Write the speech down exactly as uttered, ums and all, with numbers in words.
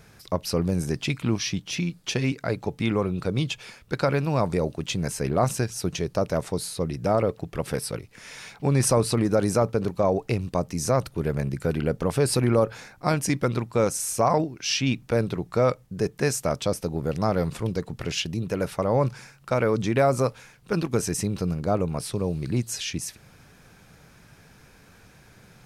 absolvenți de ciclu și ci cei ai copiilor încă mici pe care nu aveau cu cine să-i lase, societatea a fost solidară cu profesorii. Unii s-au solidarizat pentru că au empatizat cu revendicările profesorilor, alții pentru că sau și pentru că detestă această guvernare în frunte cu președintele faraon care o girează, pentru că se simt în egală măsură umiliți și sfinți.